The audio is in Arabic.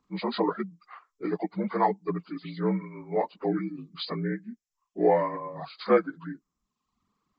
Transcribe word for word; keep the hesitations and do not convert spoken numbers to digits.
المسلسل الوحيد اللي كنت ممكن اقعد قدام التلفزيون وقت طويل مستنيه يجي، وهتتفاجئ بيه.